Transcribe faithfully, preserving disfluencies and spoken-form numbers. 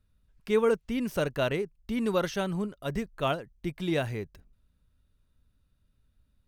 केवळ तीन सरकारे तीन वर्षांहून अधिक काळ टिकली आहेत.